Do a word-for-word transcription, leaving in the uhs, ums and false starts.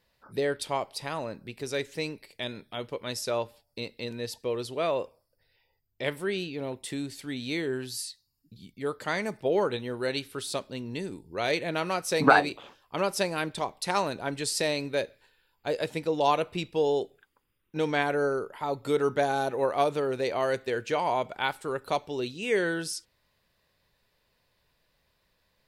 their top talent, because I think, and I put myself in, in this boat as well, every, you know, two, three years, you're kind of bored and you're ready for something new, right? And I'm not saying right. maybe, I'm not saying I'm top talent. I'm just saying that I, I think a lot of people, no matter how good or bad or other they are at their job, after a couple of years,